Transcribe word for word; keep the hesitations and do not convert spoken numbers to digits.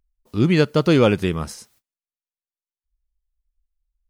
海だったと言われています。